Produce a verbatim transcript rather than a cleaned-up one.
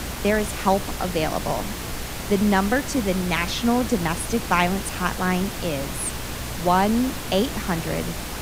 there is help available. The number to the National Domestic Violence Hotline is one eight hundred